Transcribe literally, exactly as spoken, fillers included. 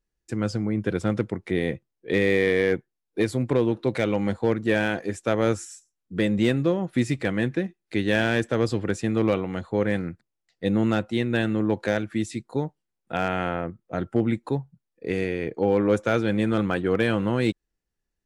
se me hace muy interesante porque eh, es un producto que a lo mejor ya estabas vendiendo físicamente, que ya estabas ofreciéndolo a lo mejor en, en una tienda, en un local físico a, al público, eh, o lo estabas vendiendo al mayoreo, ¿no? Y